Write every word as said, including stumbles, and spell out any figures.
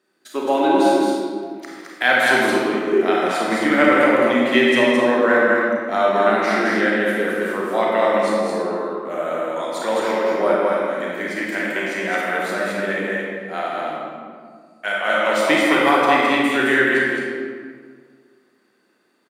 Football news? Absolutely. Uh, so we do have a couple new kids on the program. Uh, we're not sure yet if they're, if they're walk-ons or uh, on scholarship or what, but again, things get kind of easy after signing day. Uh, I, I'll speak for hot take teams that are here.